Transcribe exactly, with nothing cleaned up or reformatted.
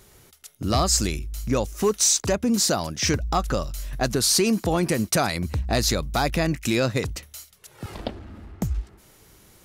Lastly, your foot's stepping sound should occur at the same point and time as your backhand clear hit.